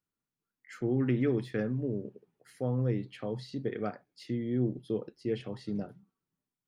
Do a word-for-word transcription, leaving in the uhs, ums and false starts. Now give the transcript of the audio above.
除李右全墓方位朝西北外，其余五座皆朝西南。